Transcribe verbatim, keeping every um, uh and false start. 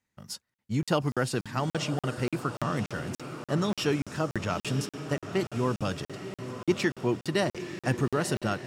You tell Progressive how much you want to pay for car insurance, and they'll show you coverage options that fit your budget. Get your quote today at Progressive dot